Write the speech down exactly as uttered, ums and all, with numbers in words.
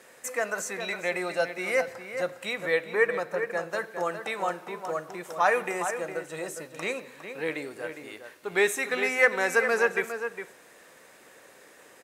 इसके अंदर seedling ready हो जाती है, जबकि वेट बेड मेथड के अंदर इक्कीस टू पच्चीस डेज के अंदर जो है सीडलिंग रेडी हो जाती है। तो बेसिकली ये मेजर मेजर